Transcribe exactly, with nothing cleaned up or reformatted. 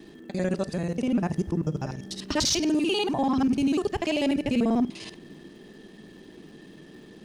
הגדות והילדים מהטיפול בבית. השינויים או המדיניות הקיימת היום